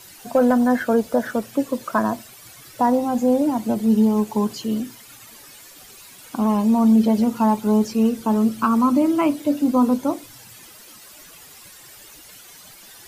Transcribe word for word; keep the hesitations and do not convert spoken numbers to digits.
করলাম না, শরীরটা সত্যি খুব খারাপ, তারই মাঝে আপনার ভিডিও করছি। আর মন মেজাজও খারাপ রয়েছে, কারণ আমাদের লাইফটা কি বলতো,